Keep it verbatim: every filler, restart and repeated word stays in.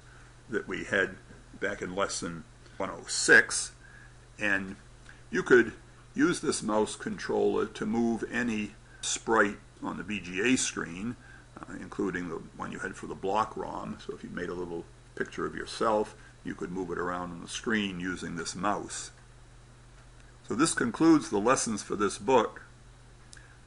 that we had back in lesson one oh six, and you could use this mouse controller to move any sprite on the V G A screen, uh, including the one you had for the block ROM. So if you made a little picture of yourself, you could move it around on the screen using this mouse. So this concludes the lessons for this book.